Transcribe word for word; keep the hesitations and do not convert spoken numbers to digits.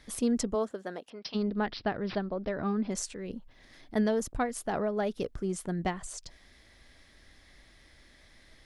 seemed to both of them it contained much that resembled their own history, and those parts that were like it pleased them best.